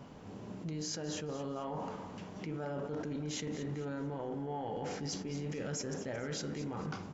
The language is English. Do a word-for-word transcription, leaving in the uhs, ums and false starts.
This site should allow developers to initiate the development of more office space if it assesses there is a demand.